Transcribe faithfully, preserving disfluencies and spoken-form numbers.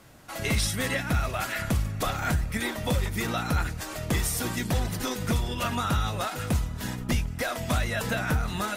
И швыряла по кривой вела, и судьбу в дугу ломала. Пиковая дама